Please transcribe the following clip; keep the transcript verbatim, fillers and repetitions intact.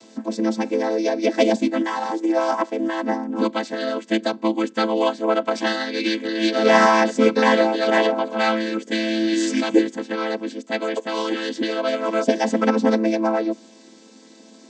Pues se nos ha quedado ya vieja y así no nada, os digo, hacer nada. No pasa, usted tampoco está como la semana pasada. Ya, sí, claro, claro. Más grave, usted, sí. Esta semana pues está con esta olla, eso ya lo voy a romper. La semana pasada me llamaba yo.